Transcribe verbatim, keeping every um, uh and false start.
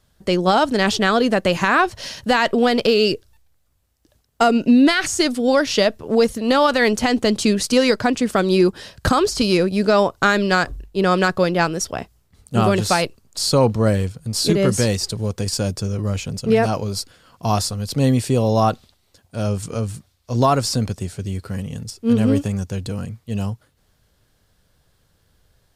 they love, the nationality that they have, that when a a massive warship with no other intent than to steal your country from you comes to you, you go, I'm not, you know, I'm not going down this way. I'm no, going to fight. So brave and super based of what they said to the Russians. I mean, yep. that was awesome. It's made me feel a lot of, of a lot of sympathy for the Ukrainians mm-hmm. and everything that they're doing, you know?